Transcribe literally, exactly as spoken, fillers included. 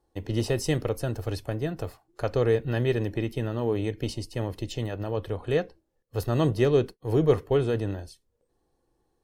пятьдесят семь процентов респондентов, которые намерены перейти на новую и эр пи-систему в течение одного-трёх лет, в основном делают выбор в пользу один эс.